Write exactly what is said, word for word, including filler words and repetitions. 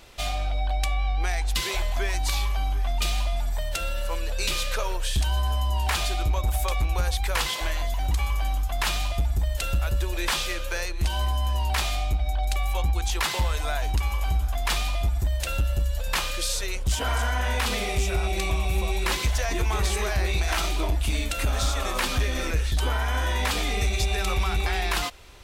Max B, bitch. From the East Coast to the motherfucking West Coast, man. I do this shit, baby. Fuck with your boy, like. Cause see, try me. Nigga jacking my swag, man. I'm gon' keep coming. This shit is ridiculous. Nigga still on my ass.